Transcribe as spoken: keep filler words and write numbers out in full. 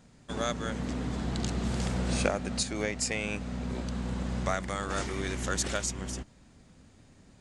Robber shot the two eighteen by Bun Robber. We were the first customers.